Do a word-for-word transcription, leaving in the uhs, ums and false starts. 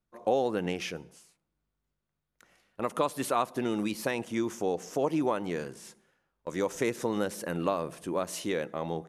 all the nations. And of course, this afternoon, we thank you for forty-one years of your faithfulness and love to us here at Amo